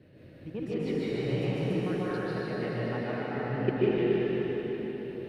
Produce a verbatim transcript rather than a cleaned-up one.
The Institute